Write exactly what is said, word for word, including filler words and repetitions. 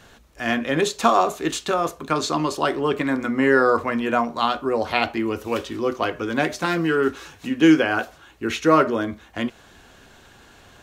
And, and it's tough. It's tough because it's almost like looking in the mirror when you don't not real happy with what you look like. But the next time you're you do that, you're struggling, and